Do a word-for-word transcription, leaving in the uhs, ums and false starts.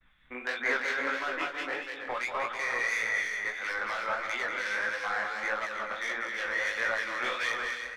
Dels dies emblemàtics més històricos que, que celebrem a la Villa, el dia de la presentació i el dia de, de la il·lusió de,